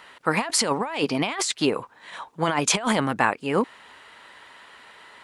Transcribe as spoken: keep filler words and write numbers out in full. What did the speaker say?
Perhaps he'll write and ask you when I tell him about you.